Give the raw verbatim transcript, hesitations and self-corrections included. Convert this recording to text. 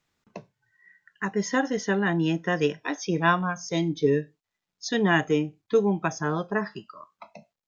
A pesar de ser la nieta de Hashirama Senju, Tsunade tuvo un pasado trágico.